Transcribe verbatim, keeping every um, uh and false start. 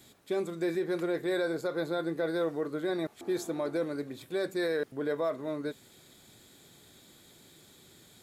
Centrul de zi pentru recreere adresat pensionarilor din cartierul Bordujeni, pistă modernă de biciclete, bulevard unul de